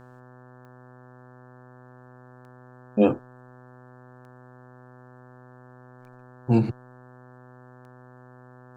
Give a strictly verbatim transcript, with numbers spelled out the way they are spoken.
Ja. Mhm.